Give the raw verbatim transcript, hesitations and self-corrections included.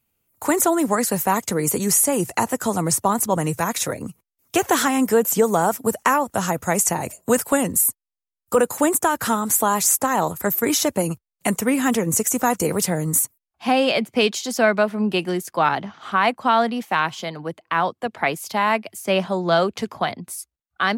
Quince only works with factories that use safe, ethical, and responsible manufacturing. Get the high-end goods you'll love without the high price tag with Quince. Go to quince.com slash style for free shipping and three sixty-five day returns. Hey, it's Paige DeSorbo from Giggly Squad. High quality fashion without the price tag. Say hello to Quince. I'm